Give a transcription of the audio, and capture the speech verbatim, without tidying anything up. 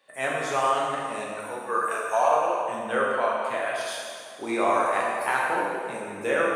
Amazon and over at Audible in their podcasts. We are at Apple in their